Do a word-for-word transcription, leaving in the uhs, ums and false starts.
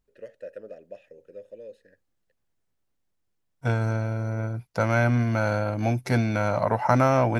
بتروح تعتمد على البحر وكده وخلاص يعني. آه، تمام. آه، ممكن آه، أروح أنا وأنت